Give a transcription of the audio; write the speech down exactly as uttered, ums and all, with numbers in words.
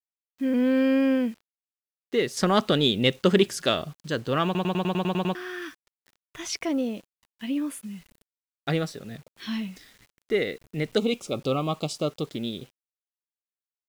うーん。でその後にネットフリックスがじゃあドラマママママママママ確かにありますね。ありますよね。はい。でネットフリックスがドラマ化した時に